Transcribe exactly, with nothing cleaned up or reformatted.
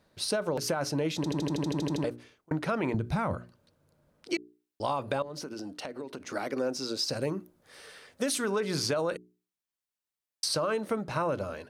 several assassinations when coming into power. You know, the law of balance that is integral to Dragonlance as a setting? This religious zealot sign from Paladine